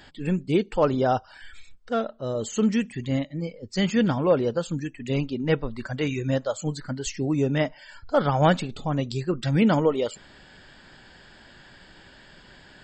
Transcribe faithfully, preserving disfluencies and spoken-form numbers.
rim de tolia ta sumju tuden ni zenshu nanglo le ta sumju tuden ki nepab di khande yume ta sungji khande shu yume ta rawan chi thone ge ge dhami nanglo le